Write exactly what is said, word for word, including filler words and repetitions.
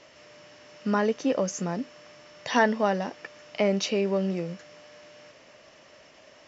Maliki Osman, Tan Hwa Luck and Chay Weng Yew.